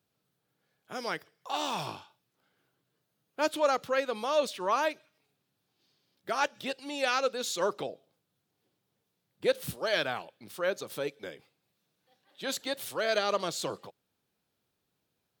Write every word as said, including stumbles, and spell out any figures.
I'm like, oh, that's what I pray the most, right? God, get me out of this circle. Get Fred out. And Fred's a fake name. Just get Fred out of my circle.